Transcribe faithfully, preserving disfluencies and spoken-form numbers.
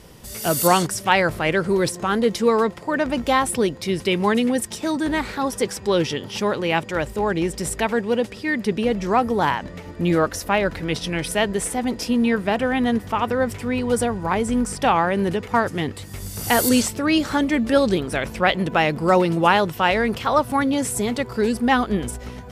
A Bronx firefighter who responded to a report of a gas leak Tuesday morning was killed in a house explosion shortly after authorities discovered what appeared to be a drug lab. New York's fire commissioner said the seventeen-year veteran and father of three was a rising star in the department. At least three hundred buildings are threatened by a growing wildfire in California's Santa Cruz Mountains.